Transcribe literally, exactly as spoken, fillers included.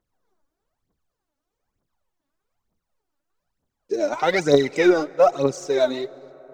حاجة زي كده لأ، بس يعني